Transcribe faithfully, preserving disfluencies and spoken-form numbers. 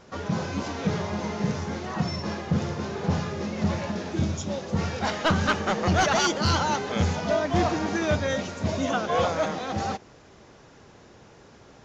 Ja, da gibt es wieder recht. Ja.